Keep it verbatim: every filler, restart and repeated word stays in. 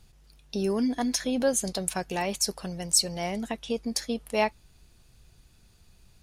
Ionenantriebe sind im Vergleich zu konventionellen Raketentriebwerken